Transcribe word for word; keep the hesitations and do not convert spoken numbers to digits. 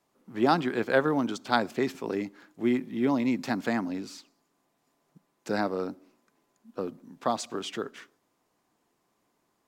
beyond you, if everyone just tithed faithfully, we you only need ten families to have a, a prosperous church.